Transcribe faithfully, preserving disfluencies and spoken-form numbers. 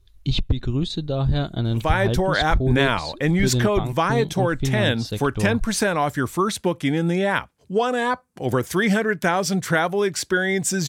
Ich begrüße daher einen Viator app now and use code Viator ten for ten percent off your first booking in the app. One app, over three hundred thousand travel experiences